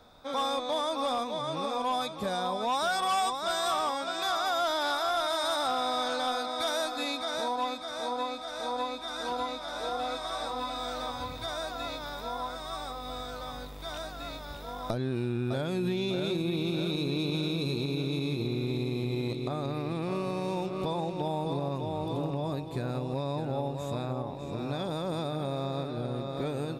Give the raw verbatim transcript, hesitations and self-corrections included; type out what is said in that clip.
ظهرك ورفعنا لك ذكرك الذي أنقض ظهرك ورفعنا لك